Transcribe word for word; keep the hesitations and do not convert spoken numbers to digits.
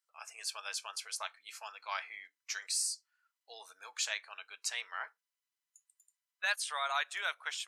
I think it's one of those ones where it's like you find the guy who drinks all of the milkshake on a good team, right? That's right. I do have question